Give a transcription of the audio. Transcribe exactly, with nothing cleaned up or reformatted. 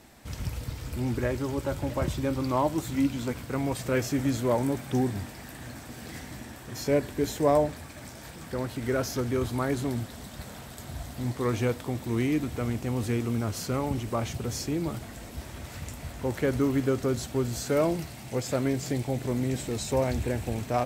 Em breve eu vou estar compartilhando novos vídeos aqui para mostrar esse visual noturno. Tá certo, pessoal? Então aqui, graças a Deus, mais um, um projeto concluído. Também temos a iluminação de baixo para cima. Qualquer dúvida eu estou à disposição. Orçamento sem compromisso, é só entrar em contato.